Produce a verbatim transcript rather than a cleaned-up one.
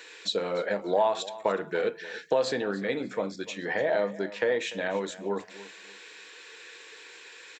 Uh, have lost quite a bit. Plus, any remaining funds that you have, the cash now is worth